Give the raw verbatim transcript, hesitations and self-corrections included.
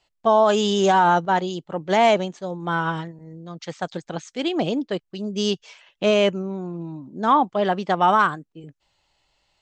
poi ha vari problemi, insomma, non c'è stato il trasferimento e quindi ehm, no, poi la vita va avanti.